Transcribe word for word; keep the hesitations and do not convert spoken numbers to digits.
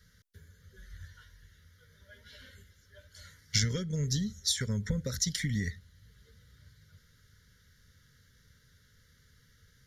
Je rebondis sur un point particulier.